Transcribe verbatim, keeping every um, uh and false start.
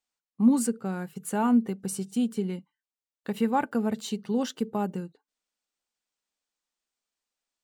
Музыка, официанты, посетители. Кофеварка ворчит, ложки падают.